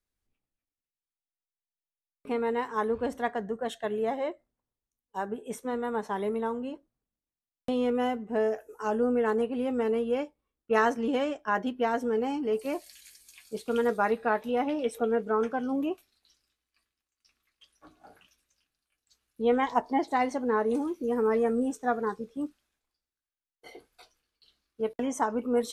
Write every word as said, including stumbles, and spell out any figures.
देखिए मैंने आलू को इस तरह कद्दूकश कर लिया है। अभी इसमें मैं मसाले मिलाऊंगी। ये मैं आलू मिलाने के लिए मैंने ये प्याज ली है, आधी प्याज मैंने लेके इसको मैंने बारीक काट लिया है। इसको मैं ब्राउन कर लूँगी। ये मैं अपने स्टाइल से बना रही हूँ, ये हमारी अम्मी इस तरह बनाती थी। ये पहली साबित मिर्च